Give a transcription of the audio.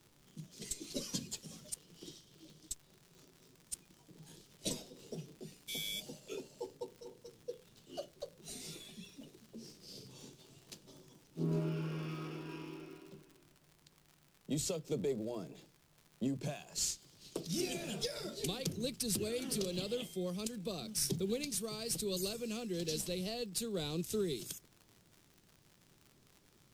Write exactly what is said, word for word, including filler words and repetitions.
You suck the big one. You pass. Yeah! yeah! Mike licked his way to another four hundred bucks. The winnings rise to eleven hundred as they head to round three.